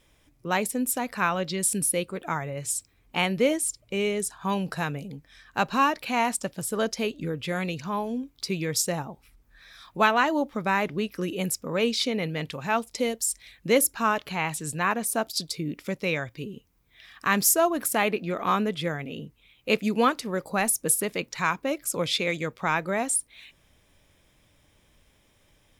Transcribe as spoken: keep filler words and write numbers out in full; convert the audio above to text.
licensed psychologists and sacred artists, and this is Homecoming, a podcast to facilitate your journey home to yourself. While I will provide weekly inspiration and mental health tips, this podcast is not a substitute for therapy. I'm so excited you're on the journey. If you want to request specific topics or share your progress,